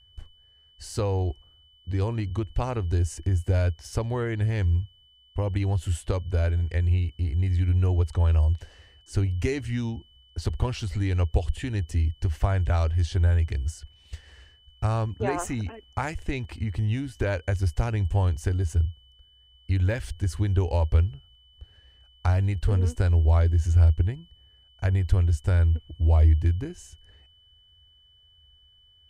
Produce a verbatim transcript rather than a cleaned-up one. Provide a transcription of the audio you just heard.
So the only good part of this is that somewhere in him, probably he wants to stop that, and, and he, he needs you to know what's going on. So he gave you subconsciously an opportunity to find out his shenanigans. Um, yeah, Lacey, I, I think you can use that as a starting point. Say, listen, you left this window open. I need to mm-hmm. understand why this is happening. I need to understand why you did this.